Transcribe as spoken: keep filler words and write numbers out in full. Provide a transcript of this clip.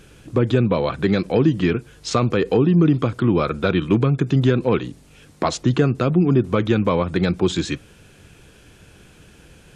bagian bawah dengan oli gear sampai oli melimpah keluar dari lubang ketinggian oli. Pastikan tabung unit bagian bawah dengan posisi